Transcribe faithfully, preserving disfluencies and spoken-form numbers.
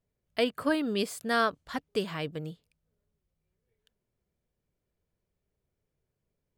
ꯑꯩꯈꯣꯏ ꯃꯤꯁꯅ ꯐꯠꯇꯦ ꯍꯥꯏꯕꯅꯤ꯫